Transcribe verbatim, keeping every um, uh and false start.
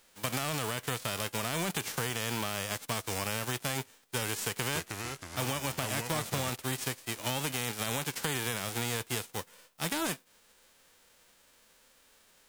but not on the retro side. Like when I went to trade in my Xbox One and everything, I was just sick of it. Sick of it. I went with my I Xbox One, three sixty, all the games, and I went to trade it in. I was going to get a P S four. I got it